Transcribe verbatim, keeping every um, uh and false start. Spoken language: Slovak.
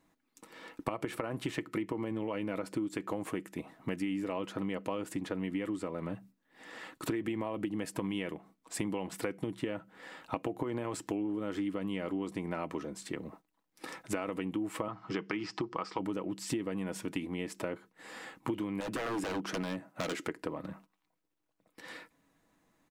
Pápež František pripomenul aj narastujúce konflikty medzi Izraelčanmi a Palestínčanmi v Jeruzaleme, ktorý by mal byť mestom mieru, symbolom stretnutia a pokojného spolunažívania rôznych náboženstiev. Zároveň dúfa, že prístup a sloboda uctievania na svätých miestach budú naďalej zaručené a rešpektované.